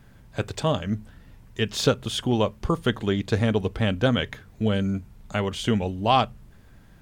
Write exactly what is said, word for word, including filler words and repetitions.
At the time, it set the school up perfectly to handle the pandemic when I would assume a lot